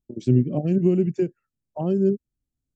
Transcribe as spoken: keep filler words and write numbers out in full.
İşte, bir aynı böyle bir te aynı